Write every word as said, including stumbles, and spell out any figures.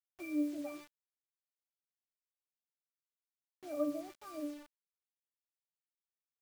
嗯，对，我觉得放